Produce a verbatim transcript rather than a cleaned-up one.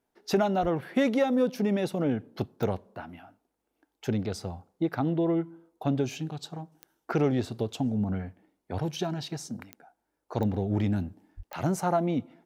지난날을 회개하며 주님의 손을 붙들었다면 주님께서 이 강도를 건져주신 것처럼 그를 위해서도 천국문을 열어주지 않으시겠습니까? 그러므로 우리는 다른 사람이